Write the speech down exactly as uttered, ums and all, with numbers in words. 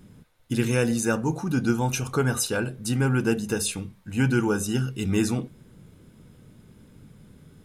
Ils réalisèrent beaucoup de devantures commerciales, d'immeubles d'habitation, lieux de loisirs et maisons.